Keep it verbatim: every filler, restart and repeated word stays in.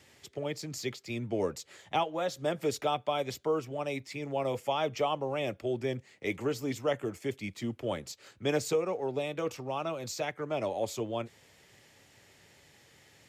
points and sixteen boards. Out west, Memphis got by the Spurs one eighteen one oh five. Ja Morant pulled in a Grizzlies record fifty-two points. Minnesota, Orlando, Toronto, and Sacramento also won